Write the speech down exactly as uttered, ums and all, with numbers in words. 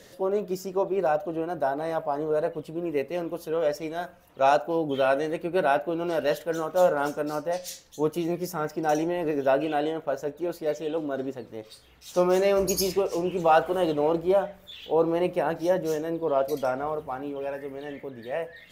नहीं, किसी को भी रात को जो है ना दाना या पानी वगैरह कुछ भी नहीं देते, उनको सिर्फ ऐसे ही ना रात को गुजार देते, क्योंकि रात को इन्होंने रेस्ट करना होता है और आराम करना होता है। वो चीज़ इनकी सांस की नाली में, ग़िज़ा की नाली में फंस सकती है, उसकी वजह से ये लोग मर भी सकते हैं। तो मैंने उनकी चीज़ को, उनकी बात को ना इग्नोर किया और मैंने क्या किया, जो है ना इनको रात को दाना और पानी वगैरह जो मैंने इनको दिया है